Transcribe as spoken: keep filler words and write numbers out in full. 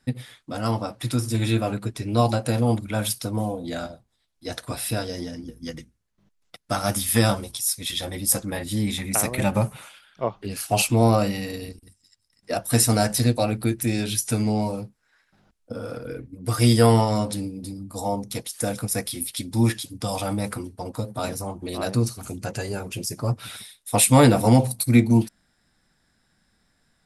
Bah là, on va plutôt se diriger vers le côté nord de la Thaïlande, où là, justement, il y a, il y a de quoi faire, il y a, il y a, il y a il y a des paradis verts, mais qui, sont- j'ai jamais vu ça de ma vie, et j'ai vu Ah ça que ouais. là-bas. Oh. Et franchement, et, et après, si on est attiré par le côté, justement, euh, euh, brillant d'une d'une grande capitale comme ça qui, qui bouge, qui ne dort jamais comme Bangkok par exemple, mais il y en a Ouais. d'autres hein, comme Pattaya ou je ne sais quoi. Franchement, il y en a vraiment pour tous les goûts.